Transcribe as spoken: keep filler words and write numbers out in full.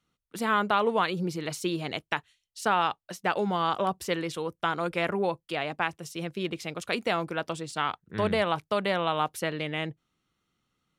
sehän antaa luvan ihmisille siihen, että saa sitä omaa lapsellisuuttaan oikein ruokkia ja päästä siihen fiilikseen, koska itse on kyllä tosissaan todella, mm. todella lapsellinen.